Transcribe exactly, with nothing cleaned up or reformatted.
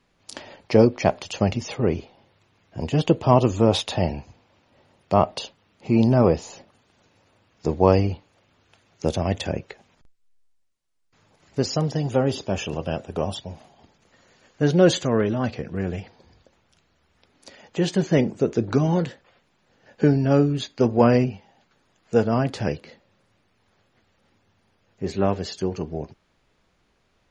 Job chapter twenty-three, and just a part of verse ten. But he knoweth the way that I take. There's something very special about the gospel. There's no story like it, really. Just to think that the God who knows the way that I take, his love is still toward me.